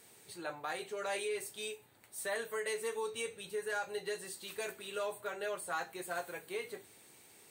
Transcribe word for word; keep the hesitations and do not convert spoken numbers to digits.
लंबाई चौड़ाई है इसकी, सेल्फ एडेसिव होती है, पीछे से आपने जस्ट स्टिकर पील ऑफ करने और साथ के साथ रख के